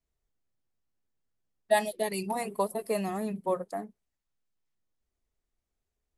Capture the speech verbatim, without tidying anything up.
La anotaremos en cosas que no nos importan.